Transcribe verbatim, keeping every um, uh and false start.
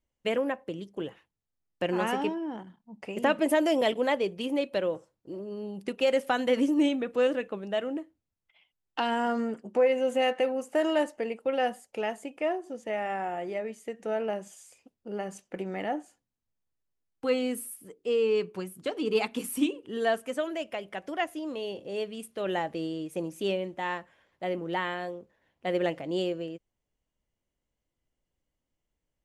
ver una película, pero no sé qué. Ah, ok. Estaba pensando en alguna de Disney, pero mm, tú que eres fan de Disney, ¿me puedes recomendar una? Am, pues, o sea, ¿te gustan las películas clásicas? O sea, ¿ya viste todas las, las primeras? Pues, eh, pues yo diría que sí. Las que son de caricatura, sí, me he visto la de Cenicienta, la de Mulan, la de Blancanieves.